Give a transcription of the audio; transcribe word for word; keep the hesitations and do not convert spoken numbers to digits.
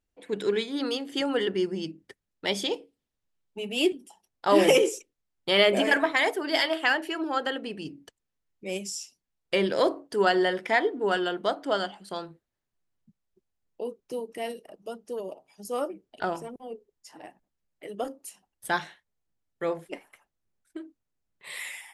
وتقولي لي مين فيهم اللي بيبيض. ماشي. بيبيض. او ماشي. يعني اديك تمام. اربع حيوانات وقولي انهي حيوان فيهم هو ده اللي بيبيض. ماشي. القط ولا الكلب ولا البط ولا الحصان؟ قط وكلب بط وحصان. اه الحصان هو البط. صح. برافو.